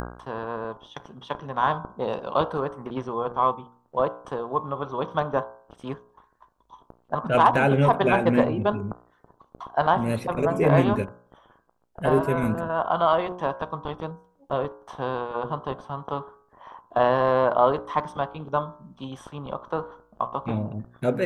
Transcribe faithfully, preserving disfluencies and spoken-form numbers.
آه، بشكل بشكل عام، آه، قريت روايات انجليزي وروايات عربي، وقريت ويب نوفلز، وقريت مانجا كتير. انا كنت طب عارف انت تعالى بتحب ندخل على المانجا تقريبا. المانجا. انا عارف انت ماشي، بتحب قريت ايه المانجا، ايوه. مانجا؟ قريت ايه مانجا؟ آه، انا قريت اتاك اون تايتن، قريت هانتر اكس هانتر، قريت حاجه اسمها كينجدم، دي صيني اكتر اعتقد. اه طب